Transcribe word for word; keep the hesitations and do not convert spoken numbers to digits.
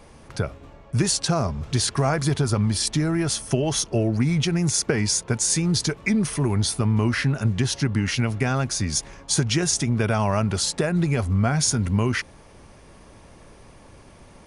This term describes it as a mysterious force or region in space that seems to influence the motion and distribution of galaxies, suggesting that our understanding of mass and motion